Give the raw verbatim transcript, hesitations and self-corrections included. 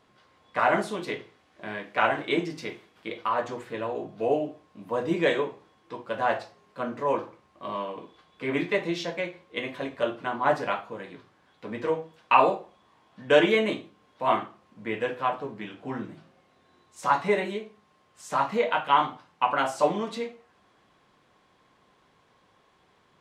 કારણ શું છે? કારણ એ જ છે કે આ જો ફેલાવો બહુ વધી ગયો તો કદાચ કંટ્રોલ કેવી રીતે થઈ શકે એને ખાલી કલ્પનામાં જ રાખવો રહ્યો. તો મિત્રો આવો ડરીએ નહીં, પણ બેદરકાર તો બિલકુલ નહીં. સાથે રહીએ, સાથે આ કામ આપણા સૌનું છે.